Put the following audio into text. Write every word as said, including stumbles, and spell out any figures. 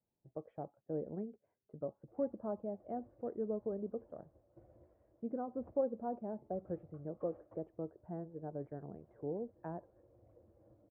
bookshop affiliate link to both support the podcast and support your local indie bookstore. You can also support the podcast by purchasing notebooks, sketchbooks, pens, and other journaling tools at